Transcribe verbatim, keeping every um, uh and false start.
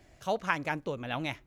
เขาผ่านการตรวจมาแล้วไง